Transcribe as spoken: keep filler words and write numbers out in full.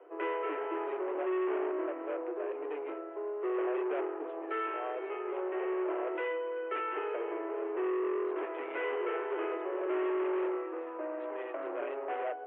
design मिलेंगे, size आपको उसमें स्मॉल, लार्ज, स्टिचिंग इसमें डिजाइन भी आप